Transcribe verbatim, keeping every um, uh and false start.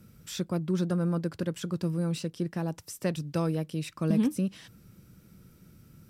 przykład duże domy mody, które przygotowują się kilka lat wstecz do jakiejś kolekcji. Mhm.